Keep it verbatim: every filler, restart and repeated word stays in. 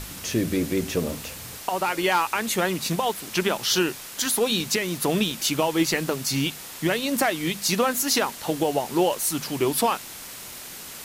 to be vigilant. 澳大利亚安全与情报组织表示，之所以建议总理提高危险等级，原因在于极端思想透过网络四处流窜。